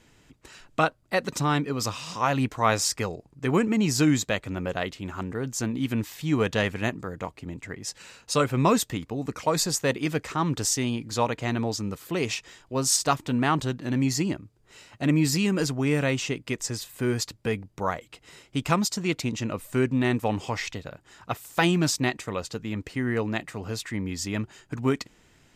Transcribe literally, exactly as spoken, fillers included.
But at the time, it was a highly prized skill. There weren't many zoos back in the mid eighteen hundreds, and even fewer David Attenborough documentaries. So for most people, the closest they'd ever come to seeing exotic animals in the flesh was stuffed and mounted in a museum. And a museum is where Reischek gets his first big break. He comes to the attention of Ferdinand von Hochstetter, a famous naturalist at the Imperial Natural History Museum who'd worked